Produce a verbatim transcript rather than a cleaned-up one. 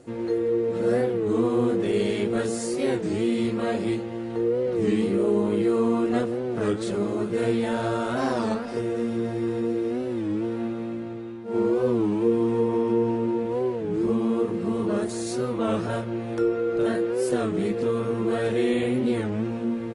भर्गो देवस्य धीमहि धियो यो नः प्रचोदयात्। ॐ भूर्भुवः सुवः तत्सवितुर्वरेण्यम्